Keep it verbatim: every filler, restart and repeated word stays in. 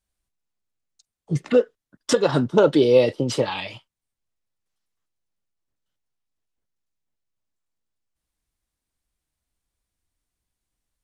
这这个很特别耶，听起来。